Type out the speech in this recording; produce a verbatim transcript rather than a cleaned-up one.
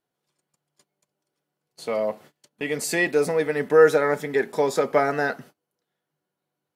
So you can see it doesn't leave any burrs. I don't know if you can get close up on that.